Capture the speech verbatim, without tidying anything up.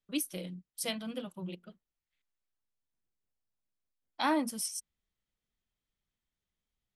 ¿Viste? O sea, ¿en dónde lo publicó? Ah, entonces.